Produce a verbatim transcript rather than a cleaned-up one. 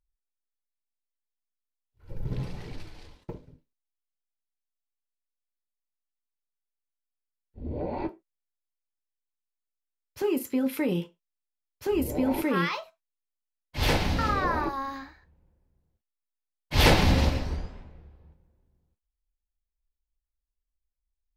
Please feel free. Please feel free. Hi? Ah.